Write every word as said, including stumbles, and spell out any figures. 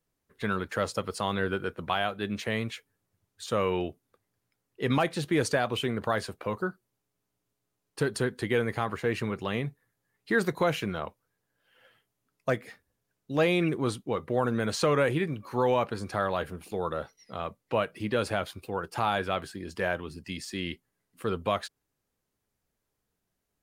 generally trust stuff that's on there that, that the buyout didn't change. So it might just be establishing the price of poker to, to, to get in the conversation with Lane. Here's the question, though. Like, Lane was, what, born in Minnesota. He didn't grow up his entire life in Florida, uh, but he does have some Florida ties. Obviously, his dad was a D C for the Bucs.